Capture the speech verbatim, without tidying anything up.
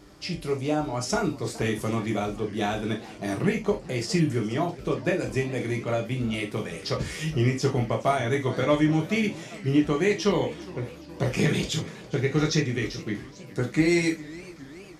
Ci troviamo a Santo Stefano di Valdobbiadene, Enrico e Silvio Miotto dell'azienda agricola Vigneto Vecio. Inizio con papà Enrico per ovvi motivi. Vigneto Vecio, perché Vecio? Perché cosa c'è di Vecio qui? Perché